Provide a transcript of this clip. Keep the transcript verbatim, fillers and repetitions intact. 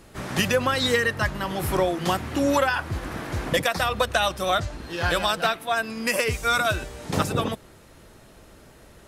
Die de manier tak naar mevrouw Matura. Ik had al betaald hoor. Ja, de man ja, tak van nee, Earl. Als het om